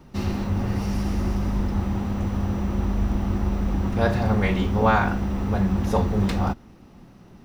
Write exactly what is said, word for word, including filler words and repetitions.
แล้วทำไงดีเพราะว่ามันส่งพรุ่งนี้แล้ว